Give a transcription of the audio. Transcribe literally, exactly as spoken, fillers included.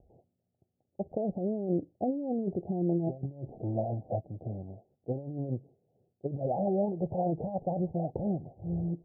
Of course, everyone, everyone needs a camera now. Rednecks love fucking cameras. They don't even, they're like, I don't want to call the cops, I just want cameras. Mm-hmm.